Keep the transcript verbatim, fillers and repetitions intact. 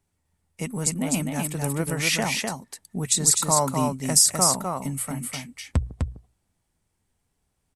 It was, it was named, named after the river, river Scheldt, Scheldt, which is which called, called the Escaut in French. In French.